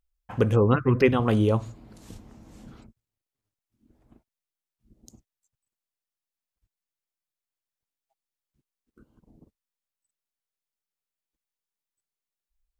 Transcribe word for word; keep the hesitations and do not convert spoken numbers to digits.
Bình thường á, routine ông là gì không?